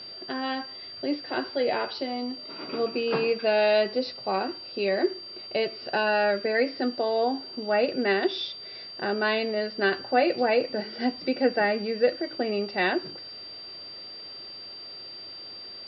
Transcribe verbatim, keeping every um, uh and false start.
Uh, least costly option will be the dishcloth here. It's a very simple white mesh. Uh, mine is not quite white, but that's because I use it for cleaning tasks.